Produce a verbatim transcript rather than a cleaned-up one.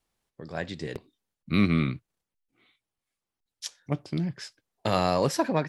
We're glad you did. Mm-hmm. What's next? Uh, let's talk about